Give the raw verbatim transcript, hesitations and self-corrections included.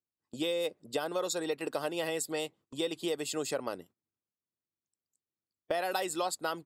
ये जानवरों से रिलेटेड कहानियां हैं इसमें। ये लिखी है विष्णु शर्मा ने। पैराडाइज लॉस्ट नाम